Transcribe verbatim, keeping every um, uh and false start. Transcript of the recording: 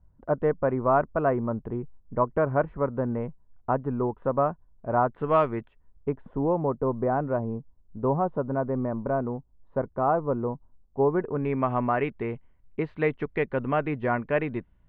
ਅਤੇ ਪਰਿਵਾਰ ਭਲਾਈ ਮੰਤਰੀ ਡਾਕਟਰ ਹਰਸ਼ ਵਰਧਨ ਨੇ ਅੱਜ ਲੋਕ ਸਭਾ, ਰਾਜ ਸਭਾ ਵਿੱਚ ਇੱਕ ਸੁਓ ਮੋਟੋ ਬਿਆਨ ਰਾਹੀਂ ਦੋਹਾਂ ਸਦਨਾਂ ਦੇ ਮੈਂਬਰਾਂ ਨੂੰ ਸਰਕਾਰ ਵੱਲੋਂ ਕੋਵਿਡ ਉੱਨੀ ਮਹਾਮਾਰੀ ਤੇ ਇਸ ਲਈ ਚੁੱਕੇ ਕਦਮਾਂ ਦੀ ਜਾਣਕਾਰੀ ਦਿੱਤੀ।